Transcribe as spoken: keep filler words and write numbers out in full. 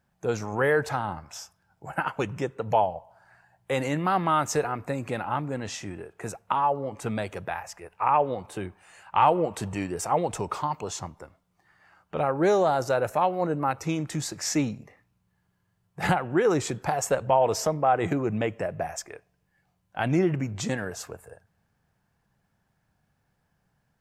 Those rare times when I would get the ball. And in my mindset, I'm thinking, I'm going to shoot it because I want to make a basket. I want to, I want to do this. I want to accomplish something. But I realized that if I wanted my team to succeed, then I really should pass that ball to somebody who would make that basket. I needed to be generous with it.